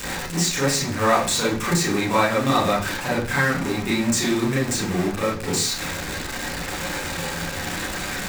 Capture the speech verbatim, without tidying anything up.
This dressing her up so prettily by her mother had apparently been to lamentable purpose.